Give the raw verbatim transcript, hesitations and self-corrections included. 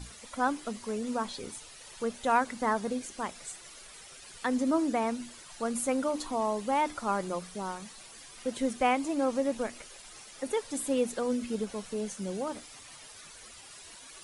a clump of green rushes with dark velvety spikes, and among them one single tall red cardinal flower, which was bending over the brook, as if to see its own beautiful face in the water.